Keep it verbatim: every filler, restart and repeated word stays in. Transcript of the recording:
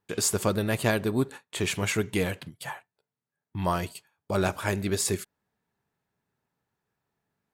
استفاده نکرده بود چشماش رو گرد میکرد. مایک با لبخندی به سفید